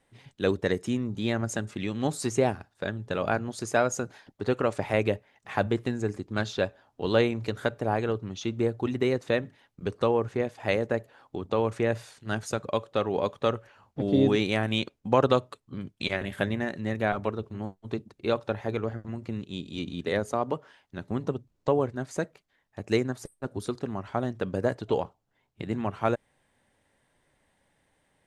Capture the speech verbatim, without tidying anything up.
لو تلاتين دقيقة مثلا في اليوم، نص ساعة، فاهم؟ انت لو قاعد نص ساعة مثلا بتقرأ في حاجة، حبيت تنزل تتمشى، والله يمكن خدت العجلة وتمشيت بيها، كل ديت فاهم بتطور فيها في حياتك، وتطور فيها في نفسك اكتر واكتر. اكيد. ويعني برضك م- يعني خلينا نرجع برضك لنقطة ايه اكتر حاجة الواحد ممكن ي- ي- يلاقيها صعبة، انك وانت بتطور نفسك هتلاقي نفسك وصلت لمرحلة انت بدأت تقع. هي دي المرحلة